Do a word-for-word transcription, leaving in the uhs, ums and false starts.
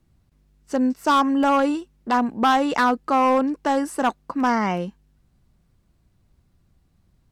សន្សំលុយដើម្បីឲ្យកូនទៅស្រុកខ្មែរ